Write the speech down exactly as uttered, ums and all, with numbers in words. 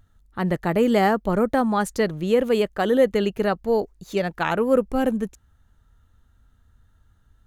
அந்த கடையில பரோட்டா மாஸ்டர் வியர்வைய கல்லுல தெளிக்கிறப்போ எனக்கு அருவருப்பா இருந்துச்சு.